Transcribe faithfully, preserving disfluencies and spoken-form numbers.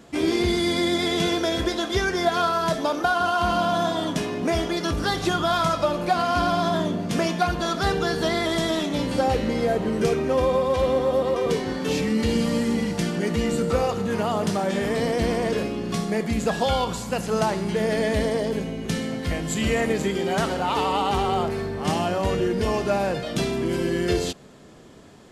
Maybe the beauty of my mind, maybe the treasure of a kind, may conquer everything inside me, I do not know. She, maybe the burden on my head, maybe the horse that's lying dead. I can't see anything in her at all. I only know that